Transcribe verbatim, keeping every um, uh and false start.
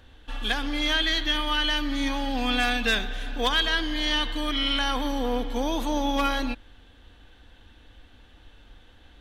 لم يلد ولم يولد ولم يكن له كفوا